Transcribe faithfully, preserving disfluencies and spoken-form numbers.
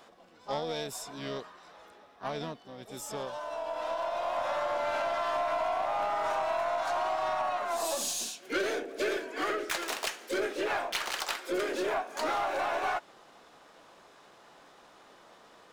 Always you, I don't know, it is so...